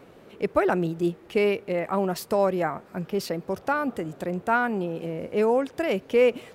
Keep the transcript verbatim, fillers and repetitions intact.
E poi la Midi, che eh, ha una storia anch'essa importante di trenta anni eh, e oltre, e che